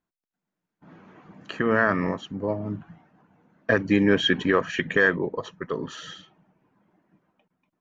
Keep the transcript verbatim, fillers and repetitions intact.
Keohane was born at the University of Chicago Hospitals.